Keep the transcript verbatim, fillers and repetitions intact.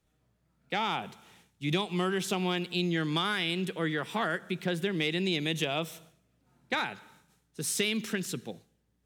God. You don't murder someone in your mind or your heart because they're made in the image of God. It's the same principle.